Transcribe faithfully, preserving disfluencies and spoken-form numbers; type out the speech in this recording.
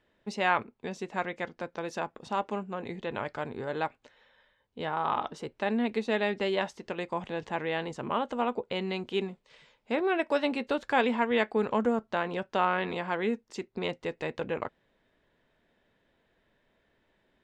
Ja sitten Harry kertoo, että oli saapunut noin yhden aikaan yöllä. Ja sitten he kyselevät, miten jästit oli kohdellut Harryä niin samalla tavalla kuin ennenkin. Hermione kuitenkin tutkaili Harryä kuin odottaen jotain, ja Harry sitten mietti, että ei todella.